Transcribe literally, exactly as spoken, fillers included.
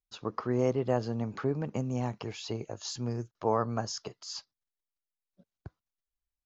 were created as an improvement in the accuracy of smooth-bore muskets.